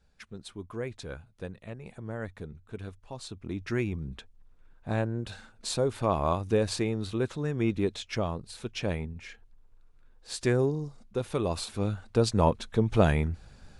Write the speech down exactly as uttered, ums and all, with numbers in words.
were greater than any American could have possibly dreamed, and so far there seems little immediate chance for change. Still, the philosopher does not complain.